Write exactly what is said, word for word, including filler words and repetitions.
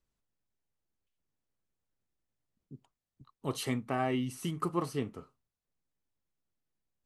ochenta y cinco por ciento.